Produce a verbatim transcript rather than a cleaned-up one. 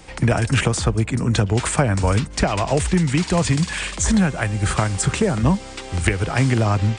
in der alten Schlossfabrik in Unterburg feiern wollen. Tja, aber auf dem Weg dorthin sind halt einige Fragen zu klären, ne? Wer wird eingeladen?